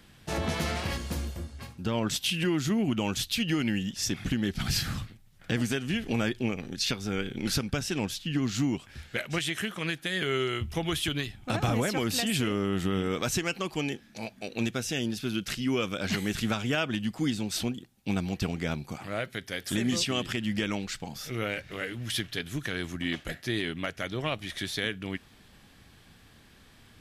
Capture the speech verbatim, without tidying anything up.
Dans le studio jour ou dans le studio nuit, c'est Plume et Pinceau. Et vous avez vu, on a, on, chers, euh, nous sommes passés dans le studio jour. Bah, moi j'ai cru qu'on était euh, promotionnés. Ah bah ouais, moi aussi. Je, je... Bah, c'est maintenant qu'on est, on, on est passé à une espèce de trio à, à géométrie variable et du coup ils ont sont dit, on a monté en gamme quoi. Ouais peut-être. L'émission après du galon, je pense. Ouais, ouais. Ou c'est peut-être vous qui avez voulu épater Matadora puisque c'est elle dont